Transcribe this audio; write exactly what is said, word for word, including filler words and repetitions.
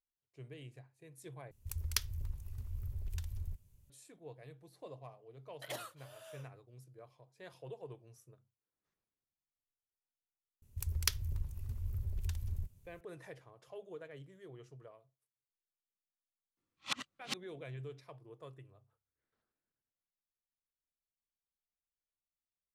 准备一下，先计划一下。去过感觉不错的话，我就告诉你去哪选哪个公司比较好。现在好多好多公司呢，但是不能太长，超过大概一个月我就受不了了。半个月我感觉都差不多到顶了。